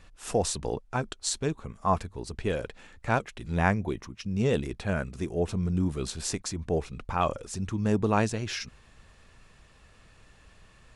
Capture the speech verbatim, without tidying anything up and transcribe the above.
Forcible, outspoken articles appeared, couched in language which nearly turned the autumn manoeuvres of six important powers into mobilization.